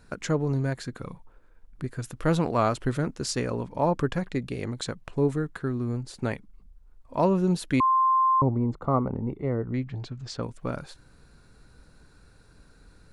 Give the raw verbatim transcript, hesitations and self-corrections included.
trouble in New Mexico because the present laws prevent the sale of all protected game except plover, curlew, and snipe. All of them species means common in the arid regions of the Southwest.